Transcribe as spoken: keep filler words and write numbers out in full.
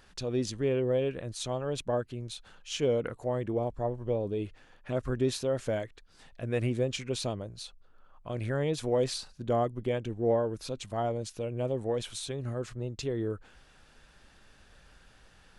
until these reiterated and sonorous barkings should, according to all probability, have produced their effect, and then he ventured a summons. On hearing his voice, the dog began to roar with such violence that another voice was soon heard from the interior.